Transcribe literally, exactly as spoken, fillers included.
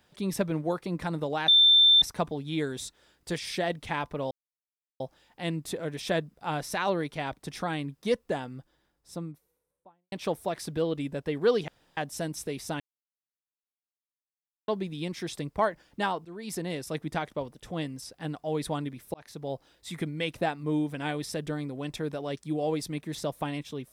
Vikings have been working kind of the last couple years to shed capital and to, or to shed uh, salary cap to try and get them some financial flexibility that they really had since they signed. That'll be the interesting part. Now, the reason is, like we talked about with the Twins, and always wanting to be flexible so you can make that move. And I always said during the winter that like you always make yourself financially